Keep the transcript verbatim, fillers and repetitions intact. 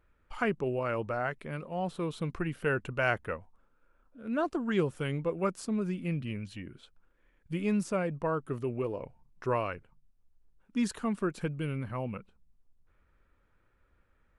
pipe a while back, and also some pretty fair tobacco. Not the real thing, but what some of the Indians use. The inside bark of the willow, dried. These comforts had been in the helmet.